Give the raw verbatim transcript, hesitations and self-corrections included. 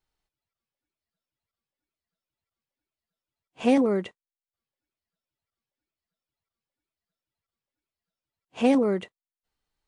Hayward. Hayward.